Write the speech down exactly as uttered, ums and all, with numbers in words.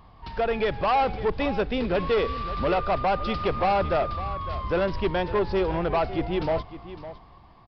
करेंगे बात वो तीन से तीन घंटे मुलाकात बातचीत के बाद ज़ेलेंस्की बैंकों से उन्होंने बात की थी।